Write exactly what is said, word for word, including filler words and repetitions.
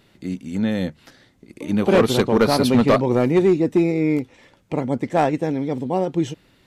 είναι, είναι χώρο ξεκούραση. Πρέπει να το κάνουμε, κύριε Μπογδανίδη, γιατί πραγματικά ήταν μια εβδομάδα που ίσως